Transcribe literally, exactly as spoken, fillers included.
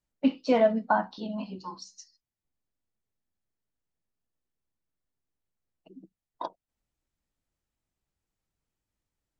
Picture अभी बाकी है मेरी दोस्त।